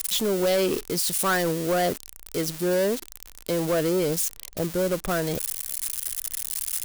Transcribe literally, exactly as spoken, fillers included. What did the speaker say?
The way is to find what is good and what is and build upon it.